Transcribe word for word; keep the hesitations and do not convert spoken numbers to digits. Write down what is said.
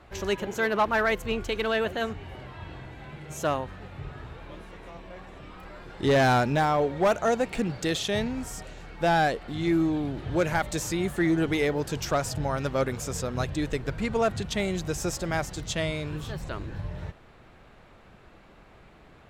Actually concerned about my rights being taken away with him. So. Yeah, now what are the conditions that you would have to see for you to be able to trust more in the voting system? Like, do you think the people have to change, the system has to change? The system.